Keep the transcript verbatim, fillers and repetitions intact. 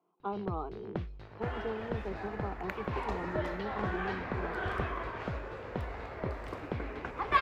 I'm Ronnie. Come join me as I talk about everything on the internet and human network.